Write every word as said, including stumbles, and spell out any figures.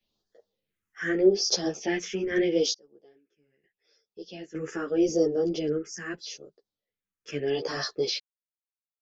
هنوز چند سطری ننوشته بودم که یکی از رفقای زندان جلوم ثبت شد. کنار تخت نشست.